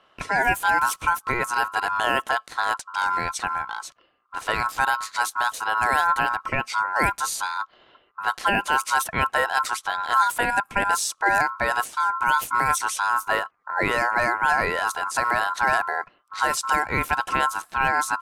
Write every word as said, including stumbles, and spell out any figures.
Previous companies lifted America plant damage limits. The thing FedEx just mentioned in the ring during the pitch you wait to see. The characters just aren't that interesting, and I think the premise spurred by the few brief mercy scenes that rear rear rear used in Superman Forever. High star A for the Kansas Players and